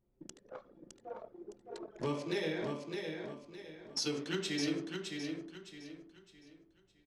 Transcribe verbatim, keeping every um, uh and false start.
В нея, в нея, в нея са включени, включени, включени, включени.